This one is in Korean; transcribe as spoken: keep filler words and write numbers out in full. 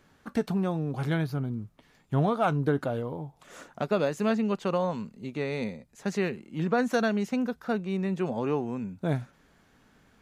대통령 관련해서는 영화가 안 될까요? 아까 말씀하신 것처럼 이게 사실 일반 사람이 생각하기는 좀 어려운 네.